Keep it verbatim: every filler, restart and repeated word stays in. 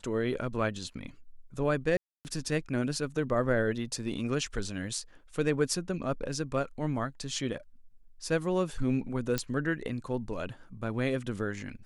story obliges me, though I beg to take notice of their barbarity to the English prisoners, for they would set them up as a butt or mark to shoot at, several of whom were thus murdered in cold blood, by way of diversion.